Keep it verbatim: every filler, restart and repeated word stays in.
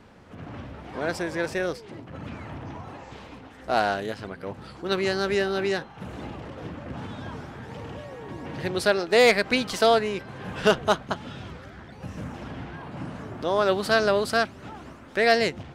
Muéranse, desgraciados. Ah, ya se me acabó. Una vida, una vida, una vida. Déjenme usarla. Deja, pinche Sonic. No, la voy a usar, la voy a usar. Pégale.